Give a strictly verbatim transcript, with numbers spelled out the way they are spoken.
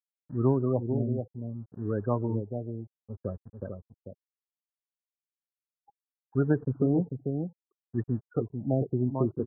with all the recommends, red goggles, that's right, that's right, that's right. With this continue, we can cut markers into